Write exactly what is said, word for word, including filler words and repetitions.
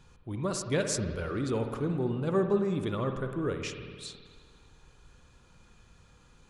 We must get some berries or Krim will never believe in our preparations.